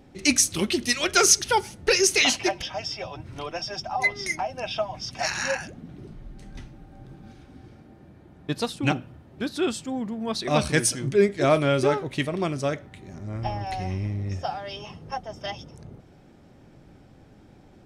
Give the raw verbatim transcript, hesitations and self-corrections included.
X drücke ich den untersten Knopf. PlayStation. Kein Scheiß hier unten, nur das ist aus. Eine Chance. Kapiert? Jetzt sagst du. Na? Jetzt sagst du, du machst immer. Ach, jetzt bin ich, ja, ne, sag, okay, warte mal, ne, sag, ja, okay. Äh, sorry, hat das recht.